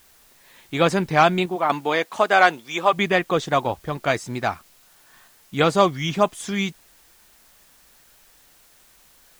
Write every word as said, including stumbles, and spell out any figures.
이것은 대한민국 안보에 커다란 위협이 될 것이라고 평가했습니다. 이어서 위협 수위